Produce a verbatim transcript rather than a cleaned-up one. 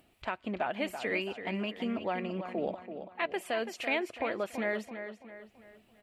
talking about history and making learning cool. Episodes transport listeners